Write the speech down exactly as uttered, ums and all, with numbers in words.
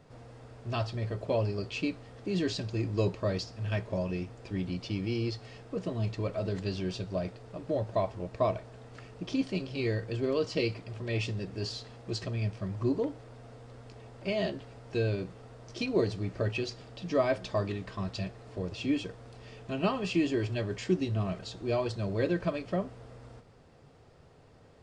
Not to make our quality look cheap, these are simply low-priced and high-quality three D T Vs with a link to what other visitors have liked, a more profitable product. The key thing here is we were able to take information that this was coming in from Google and the keywords we purchased to drive targeted content for this user. An anonymous user is never truly anonymous. We always know where they're coming from,